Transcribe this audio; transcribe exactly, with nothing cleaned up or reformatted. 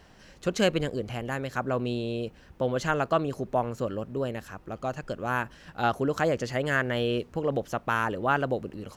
ชดเชยเป็นอย่างอื่นแทนได้ไหมครับเรามีโปรโมชั่นแล้วก็มีคูปองส่วนลดด้วยนะครับแล้วก็ถ้าเกิดว่าคุณลูกค้าอยากจะใช้งานในพวกระบบสปาหรือว่าระบบอื่นๆ